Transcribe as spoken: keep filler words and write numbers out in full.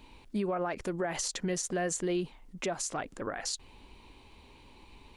You are like the rest, Miss Leslie, just like the rest.